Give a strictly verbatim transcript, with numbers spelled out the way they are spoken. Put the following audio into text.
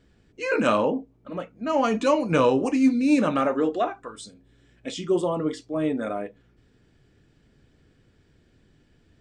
You know. And I'm like, no, I don't know. What do you mean I'm not a real black person? And she goes on to explain that I